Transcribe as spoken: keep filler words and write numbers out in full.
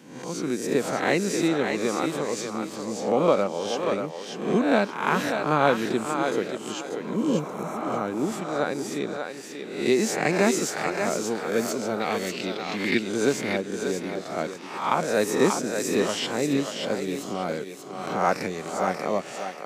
So wie der Vereinsszene, wo sie am Anfang aus diesem, diesem Bomber da rausspringen, hundertacht Mal mit dem Flugzeug abgesprungen. Mal nur für diese eine Szene. Er ist ein Geisteskranker, also wenn es um seine Arbeit geht, die Besessenheit, mit der er die betreibt. Abseits dessen ist er wahrscheinlich, also jetzt mal, Parat kann ich ja nicht sagen, aber